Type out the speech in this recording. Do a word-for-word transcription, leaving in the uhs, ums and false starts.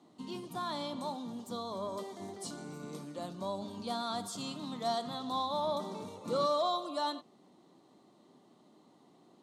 影在梦中，情人梦呀情人梦，永远